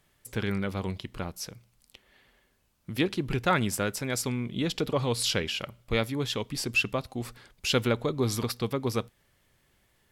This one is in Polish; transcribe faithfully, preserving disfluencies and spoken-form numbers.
sterylne warunki pracy. W Wielkiej Brytanii zalecenia są jeszcze trochę ostrzejsze. Pojawiły się opisy przypadków przewlekłego wzrostowego zapalenia